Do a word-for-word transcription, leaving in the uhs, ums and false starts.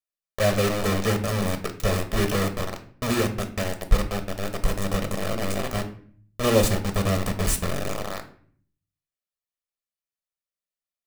Non lo so,